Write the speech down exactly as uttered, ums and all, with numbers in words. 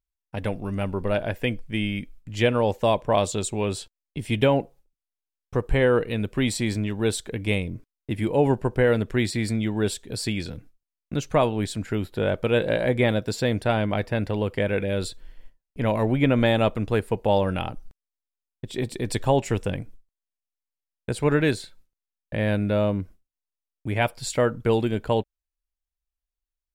I don't remember, but I, I think the general thought process was if you don't prepare in the preseason, you risk a game. If you over-prepare in the preseason, you risk a season. And there's probably some truth to that. But again, at the same time, I tend to look at it as, you know, are we going to man up and play football or not? It's it's it's a culture thing. That's what it is. And um, we have to start building a culture.